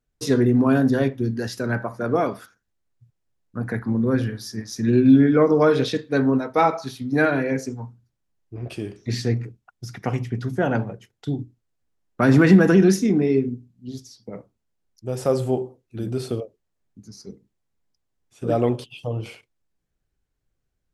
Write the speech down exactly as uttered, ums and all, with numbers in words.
Si j'avais les moyens directs de- d'acheter un appart là-bas, pff, un claquement de doigts, je- c'est c'est l'endroit où j'achète dans mon appart, je suis bien et c'est bon. Ok. Et je sais que- parce que Paris, tu peux tout faire là-bas, tu peux tout. Enfin, j'imagine Madrid aussi, mais juste, c'est pas. Ben, ça se vaut. Les deux se valent. C'est ça. C'est la Ok. langue qui change.